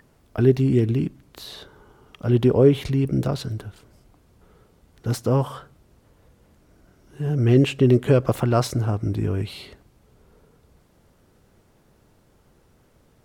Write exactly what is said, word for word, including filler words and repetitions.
alle, die ihr liebt, alle, die euch lieben, da sein dürfen. Lasst auch ja, Menschen, die den Körper verlassen haben, die euch